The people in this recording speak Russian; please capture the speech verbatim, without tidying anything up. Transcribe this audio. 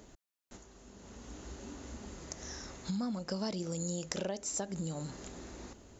мама говорила не играть с огнем